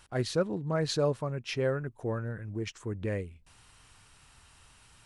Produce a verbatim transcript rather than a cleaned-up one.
I settled myself on a chair in a corner and wished for day.